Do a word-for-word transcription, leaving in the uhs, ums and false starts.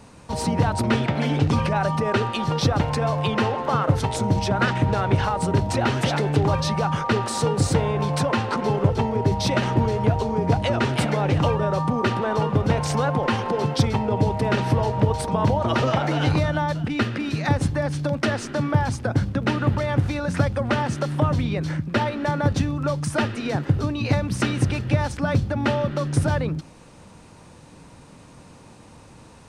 See that's me meイカれてる言っちゃっていいのまだ普通じゃない波外れて人とは違う独創性にと雲の上でチェ上には上が L つまり俺らブループレン on the next level 凡人の持てるフロー持つ守る エヌアイピーピーエス that's don't test the master the Buddha brand feel is like a Rastafarian 第ななじゅうろくサティアンウニ エムシー get gas like the 猛毒サリン